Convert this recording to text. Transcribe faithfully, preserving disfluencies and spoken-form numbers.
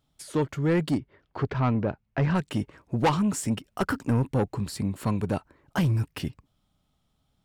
ꯁꯣꯐꯠꯋꯦꯌꯔꯒꯤ ꯈꯨꯠꯊꯥꯡꯗ ꯑꯩꯍꯥꯛꯀꯤ ꯋꯥꯍꯪꯁꯤꯡꯒꯤ ꯑꯀꯛꯅꯕ ꯄꯥꯎꯈꯨꯝꯁꯤꯡ ꯐꯪꯕꯗ ꯑꯩ ꯉꯛꯈꯤ ꯫